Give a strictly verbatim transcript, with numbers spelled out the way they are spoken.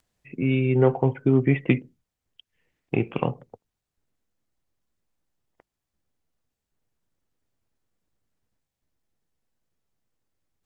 e não conseguiu vestir. E pronto.